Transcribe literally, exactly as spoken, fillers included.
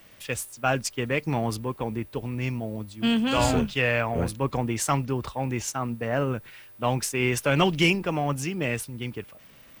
Festival du Québec, mais on se bat contre des tournées mondiaux. Mm-hmm. Donc, euh, on ouais. se bat contre des centres Vidéotron, des centres Bell. Donc, c'est, c'est un autre game, comme on dit, mais c'est une game qui est le fun.